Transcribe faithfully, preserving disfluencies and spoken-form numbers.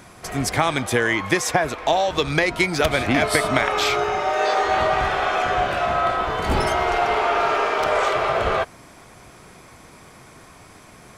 Commentary, this has all the makings of an Jeez. epic match.